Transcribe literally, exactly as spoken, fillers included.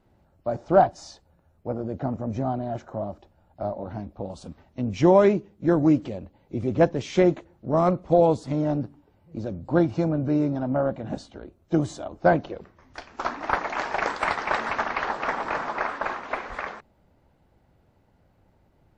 by threats, whether they come from John Ashcroft uh, or Hank Paulson. Enjoy your weekend. If you get to shake Ron Paul's hand, he's a great human being in American history. Do so. Thank you.